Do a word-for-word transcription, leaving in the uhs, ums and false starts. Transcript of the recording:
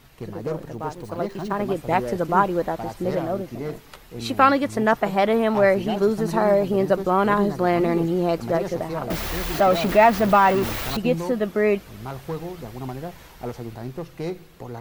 que el mayor presupuesto so like he's trying to get back to the body without this nigga noticing. She finally gets enough ahead of him where he loses her, he ends up blowing out his lantern, and he heads back to the house. So she grabs the body, she gets to the bridge.